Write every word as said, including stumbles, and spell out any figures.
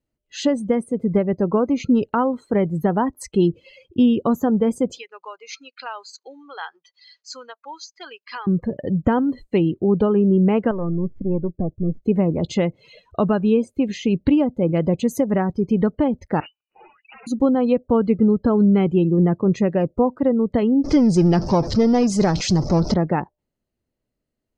šezdesetdevetogodišnji Alfred Zawadzki i osamdesetjednogodišnji Klaus Umland su napustili kamp Dampfi u dolini Megalon u srijedu petnaestog veljače, obavijestivši prijatelja da će se vratiti do petka. Uzbuna je podignuta u nedjelju, nakon čega je pokrenuta intenzivna kopnena i zračna potraga.